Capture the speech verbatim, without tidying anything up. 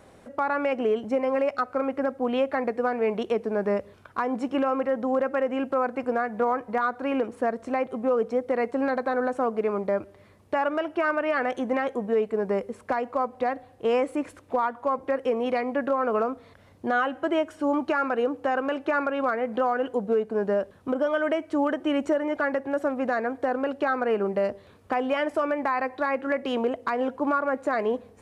പാറ മേഖലയിൽ ജനങ്ങളെ ആക്രമിക്കുന്ന പുലിയെ കണ്ടെത്തുവാൻ വേണ്ടി എത്തുന്നത്. അഞ്ച് കിലോമീറ്റർ ദൂരപരിധിയിൽ പ്രവർത്തിക്കുന്ന ഡ്രോൺ രാത്രിയിലും സെർച്ച് ലൈറ്റ് ഉപയോഗിച്ച് തെരച്ചിൽ നടത്താനുള്ള സൗകര്യമുണ്ട്. തെർമൽ ക്യാമറയാണ് ഇതിനായി ഉപയോഗിക്കുന്നത്. Sky copter, A six quad copter എന്നീ രണ്ട് ഡ്രോണുകളും നാൽപ്പത് എക്സ് സൂം ക്യാമറയും തെർമൽ ക്യാമറയുമാണ് ഡ്രോണിൽ ഉപയോഗിക്കുന്നത്. മൃഗങ്ങളുടെ ചൂട് തിരിച്ചറിഞ്ഞ് കണ്ടെത്തുന്ന സംവിധാനം തെർമൽ ക്യാമറയിലുണ്ട്. കല്യാൺ സോമൻ ഡയറക്ടറായിട്ടുള്ള ടീമിൽ അനിൽകുമാർ മച്ചാനി,